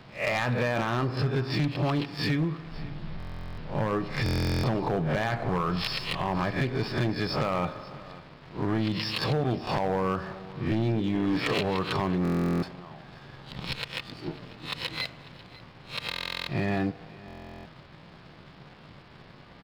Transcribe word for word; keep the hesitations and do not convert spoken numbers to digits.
add that on to the two point two, or don't go backwards. Um, I think this thing just uh, reads total power being used or coming. And